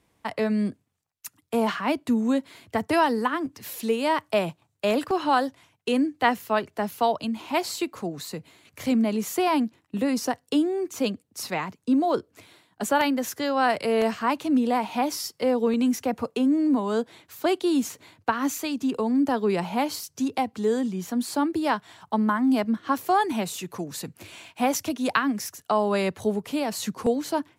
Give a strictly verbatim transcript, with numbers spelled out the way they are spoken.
Øhm, øh, hej Due. Der dør langt flere af alkohol, end der er folk, der får en hashpsykose. Kriminalisering løser ingenting, tvært imod. Og så er der en, der skriver, hej Camilla, hashrygning skal på ingen måde frigives. Bare se de unge, der ryger hash, de er blevet ligesom zombier, og mange af dem har fået en hashpsykose. Hash kan give angst og øh, provokere psykoser,